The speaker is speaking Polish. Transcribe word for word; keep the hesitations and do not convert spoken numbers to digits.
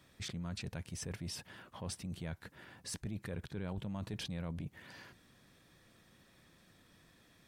Jeśli macie taki serwis hosting jak Spreaker, który automatycznie robi